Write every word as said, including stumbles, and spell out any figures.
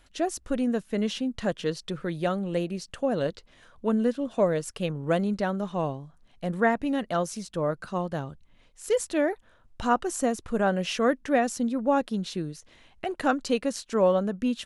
just putting the finishing touches to her young lady's toilet when little Horace came running down the hall, and rapping on Elsie's door called out, "Sister, Papa says put on a short dress and your walking shoes, and come take a stroll on the beach